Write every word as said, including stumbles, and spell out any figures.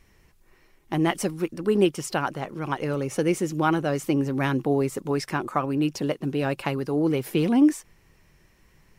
And that's a we need to start that right early. So this is one of those things around boys, that boys can't cry. We need to let them be okay with all their feelings.